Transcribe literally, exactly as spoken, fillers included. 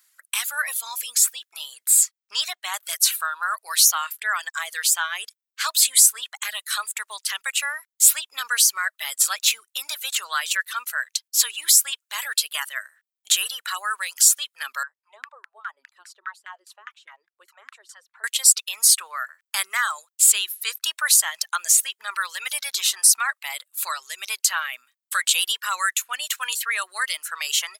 Ever-evolving sleep needs. Need a bed that's firmer or softer on either side? Helps you sleep at a comfortable temperature? Sleep Number smart beds let you individualize your comfort, so you sleep better together. J D Power ranks Sleep Number number one in customer satisfaction with mattresses purchased in-store. And now, save fifty percent on the Sleep Number limited edition smart bed for a limited time. For J D Power twenty twenty-three award information,